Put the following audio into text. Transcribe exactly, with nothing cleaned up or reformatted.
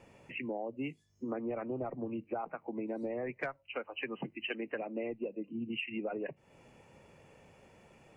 modi in maniera non armonizzata come in America, cioè facendo semplicemente la media degli indici di variazione